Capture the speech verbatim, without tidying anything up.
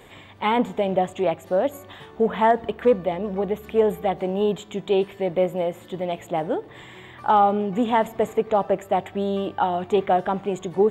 and the industry experts who help equip them with the skills that they need to take their business to the next level. Um, we have specific topics that we uh, take our companies to go